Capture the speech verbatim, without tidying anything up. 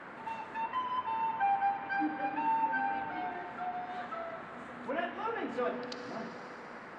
We're not moving, so